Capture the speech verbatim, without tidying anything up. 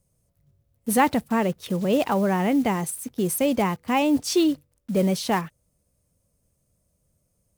za ta fara kewaye a wuraren da suke sai da kayan ci da na sha.